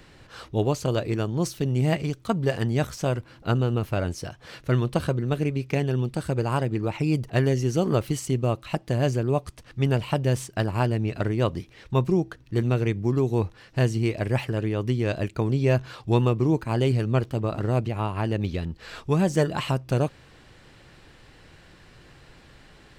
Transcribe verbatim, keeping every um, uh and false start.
ووصل إلى النصف النهائي قبل أن يخسر أمام فرنسا. فالمنتخب المغربي كان المنتخب العربي الوحيد الذي ظل في السباق حتى هذا الوقت من الحدث العالمي الرياضي. مبروك للمغرب بلوغه هذه الرحلة الرياضية الكونية، ومبروك عليه المرتبة الرابعة عالميا. وهذا الأحد ترك